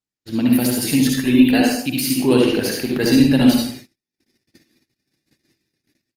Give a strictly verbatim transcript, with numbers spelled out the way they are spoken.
les manifestacions clíniques i psicològiques que presenten els